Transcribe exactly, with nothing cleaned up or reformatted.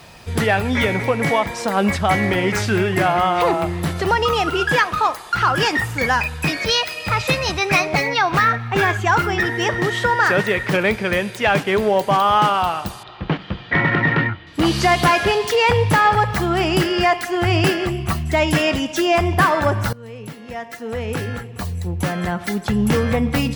两眼昏花，三餐没吃呀。哼，怎么你脸皮这样厚，讨厌死了。姐姐，他是你的男朋友吗？哎呀，小鬼，你别胡说嘛。小姐，可怜可怜，嫁给我吧。你在白天见到我追呀追，在夜里见到我追呀追，不管那附近有人对